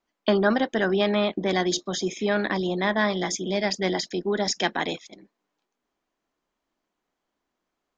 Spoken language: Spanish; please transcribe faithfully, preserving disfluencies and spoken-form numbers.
El nombre proviene de la disposición alineada en las hileras de las figuras que aparecen.